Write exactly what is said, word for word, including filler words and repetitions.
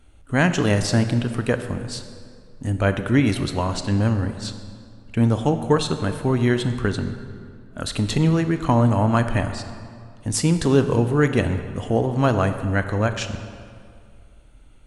Gradually I sank into forgetfulness, and by degrees was lost in memories. During the whole course of my four years in prison, I was continually recalling all my past, and seemed to live over again the whole of my life in recollection.